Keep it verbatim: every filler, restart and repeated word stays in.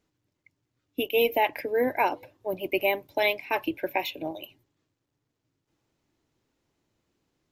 He gave that career up when he began playing hockey professionally.